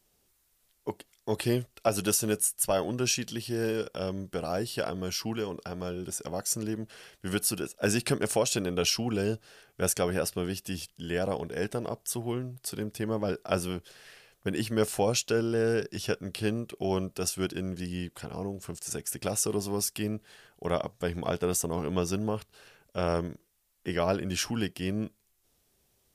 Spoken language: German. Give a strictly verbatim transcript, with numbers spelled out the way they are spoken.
Ok- Okay, also das sind jetzt zwei unterschiedliche ähm, Bereiche, einmal Schule und einmal das Erwachsenenleben. Wie würdest du das? Also ich könnte mir vorstellen, in der Schule wäre es, glaube ich, erstmal wichtig, Lehrer und Eltern abzuholen zu dem Thema, weil, also wenn ich mir vorstelle, ich hätte ein Kind und das wird irgendwie, keine Ahnung, fünfte, sechste Klasse oder sowas gehen, oder ab welchem Alter das dann auch immer Sinn macht, ähm, egal, in die Schule gehen,